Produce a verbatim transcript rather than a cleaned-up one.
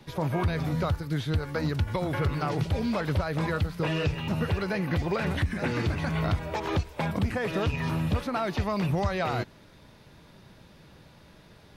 is van voor negentien tachtig, dus uh, ben je boven, nou onder de vijfendertig, dan uh, wordt het denk ik een probleem. Want die geeft hoor, dat is een uitje van Voyage.